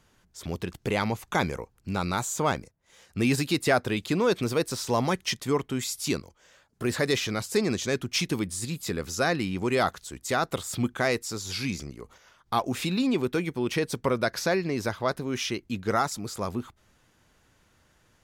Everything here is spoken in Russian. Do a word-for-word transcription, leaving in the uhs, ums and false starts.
смотрит прямо в камеру, на нас с вами. На языке театра и кино это называется «сломать четвертую стену». Происходящее на сцене начинает учитывать зрителя в зале и его реакцию. Театр смыкается с жизнью. А у Феллини в итоге получается парадоксальная и захватывающая игра смысловых